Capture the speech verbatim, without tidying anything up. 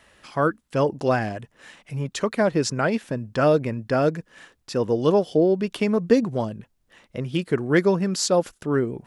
Hart felt glad, and he took out his knife and dug and dug till the little hole became a big one, and he could wriggle himself through.